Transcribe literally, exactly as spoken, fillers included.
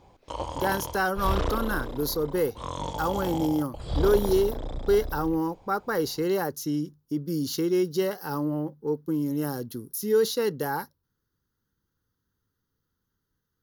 Gangstratona ló sọ bẹ́ẹ̀. Àwọn ènìyàn ló yé pé àwọn pápá ìṣeré àti ibi ìṣeré jẹ́ àwọn òpin ìrìn-àjò tí ó ṣẹ̀dá